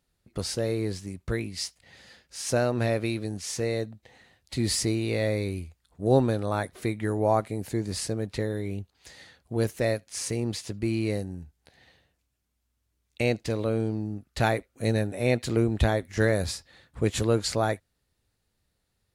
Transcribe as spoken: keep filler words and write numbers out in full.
people say is the priest. Some have even said to see a woman-like figure walking through the cemetery with that seems to be an antaloom type, in an antaloom type dress, which looks like